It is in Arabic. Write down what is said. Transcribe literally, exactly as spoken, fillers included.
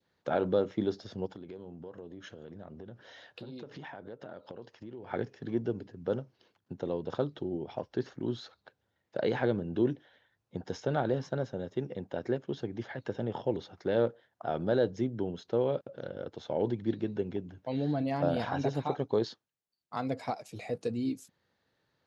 انت عارف بقى في الاستثمارات اللي جايه من بره دي وشغالين عندنا. فانت اكيد. في حاجات عقارات كتير وحاجات كتير جدا بتتبنى. انت لو دخلت وحطيت فلوسك في اي حاجه من دول، انت استنى عليها سنه سنتين، انت هتلاقي فلوسك دي في حته تانية خالص، هتلاقيها عماله تزيد بمستوى آه، تصاعدي كبير جدا جدا. عموما يعني عندك فحاسسها فكره حق، كويسه. عندك حق في الحتة دي.